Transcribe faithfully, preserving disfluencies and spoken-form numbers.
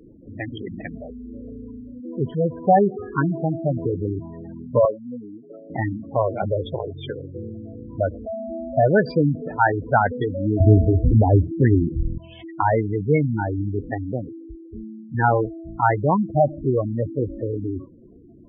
and remember. It was quite uncomfortable for me and for others also. But ever since I started using this life free, I regained my independence. Now I don't have to unnecessarily